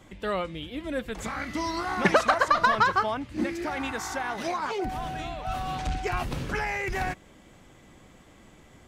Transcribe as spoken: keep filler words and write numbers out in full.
throw at me, even if it's time to run. Nice hustle, tons of fun. Next time, eat a salad. Wow. Oh, no. You're bleeding.